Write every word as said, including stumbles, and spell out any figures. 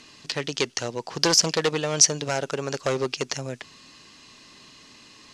संख्याटी केते हबो क्षुद्र संख्याटी पिला माने सेंत बाहर करी मते कहबो केते हबो